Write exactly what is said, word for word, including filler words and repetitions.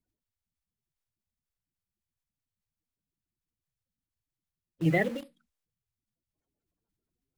I verbi?